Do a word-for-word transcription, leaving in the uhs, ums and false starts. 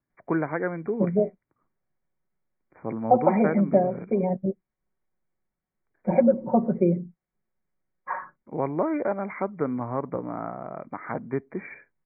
في كل حاجة من دول. بالظبط. فالموضوع صحيح. انت فعلا يعني تحب التخصص ايه؟ والله انا لحد النهارده ما ما حددتش.